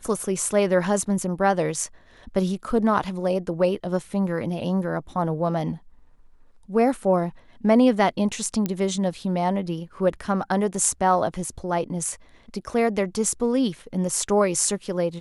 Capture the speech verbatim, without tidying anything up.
ruthlessly slay their husbands and brothers, but he could not have laid the weight of a finger in anger upon a woman. Wherefore, many of that interesting division of humanity who had come under the spell of his politeness declared their disbelief in the stories circulated